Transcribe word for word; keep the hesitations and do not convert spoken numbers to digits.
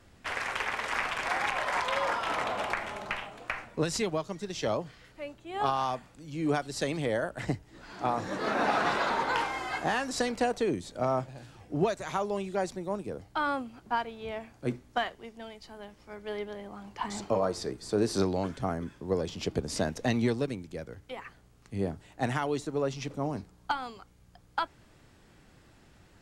Alicia, welcome to the show. Thank you. Uh, you have the same hair. uh, and the same tattoos. Uh, what, how long you guys been going together? Um, about a year. Like, but we've known each other for a really, really long time. Oh, I see. So this is a long time relationship in a sense. And you're living together? Yeah. Yeah. And how is the relationship going? Um,